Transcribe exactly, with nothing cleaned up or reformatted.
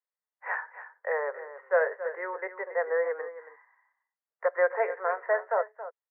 Ja. Øhm, så, så det er jo lidt den der med, jamen, der bliver jo talt så meget om faste